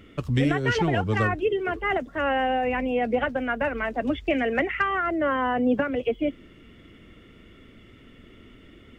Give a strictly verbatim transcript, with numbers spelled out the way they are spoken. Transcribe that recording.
شنو بالضبط؟ عديد المطالب يعني بغض النظر معناتها مش كان المنحه، عندنا النظام الاساسي